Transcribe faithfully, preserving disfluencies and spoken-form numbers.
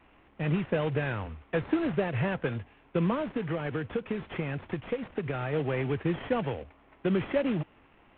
and he fell down. As soon as that happened, the Mazda driver took his chance to chase the guy away with his shovel. The machete